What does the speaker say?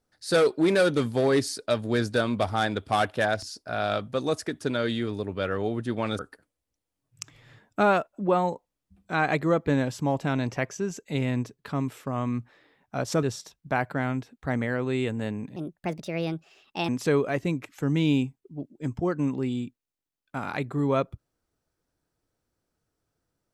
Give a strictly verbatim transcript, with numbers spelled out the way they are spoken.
So we know the voice of wisdom behind the podcast, uh, but let's get to know you a little better. What would you want to work? Uh, well, I grew up in a small town in Texas and come from a Southern background primarily, and then in Presbyterian. And so I think for me, importantly, uh, I grew up